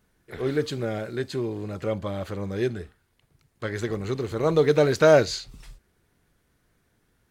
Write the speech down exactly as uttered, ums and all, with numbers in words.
Hoy le he hecho una, le he hecho una trampa a Fernando Allende, para que esté con nosotros. Fernando, ¿qué tal estás?